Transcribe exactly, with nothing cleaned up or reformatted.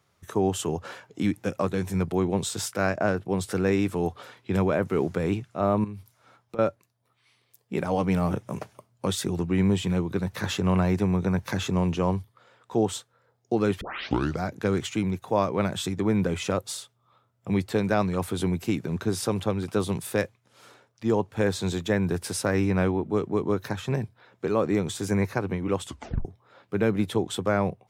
course, or you, I don't think the boy wants to stay, uh, wants to leave, or you know, whatever it will be. Um, but you know, I mean, I I see all the rumours. You know, we're going to cash in on Aidan, we're going to cash in on John. Of course, all those people that go extremely quiet when actually the window shuts, and we turn down the offers and we keep them because sometimes it doesn't fit the odd person's agenda to say, you know, we're, we're, we're cashing in. A bit like the youngsters in the academy, we lost a couple, but nobody talks about